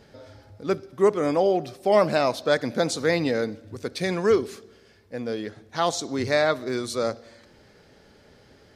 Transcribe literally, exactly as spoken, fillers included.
I lived, grew up in an old farmhouse back in Pennsylvania and with a tin roof. And the house that we have is uh,